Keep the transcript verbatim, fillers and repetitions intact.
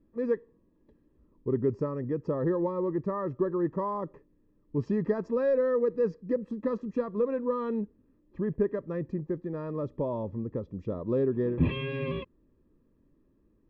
Music. What a good sounding guitar. Here at Wild Will Guitars, Gregory Koch. We'll see you cats later with this Gibson Custom Shop limited run. Three pickup nineteen fifty-nine Les Paul from the Custom Shop. Later, Gator.